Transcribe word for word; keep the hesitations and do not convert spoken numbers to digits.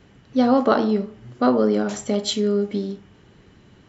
ya what about you what will your statue be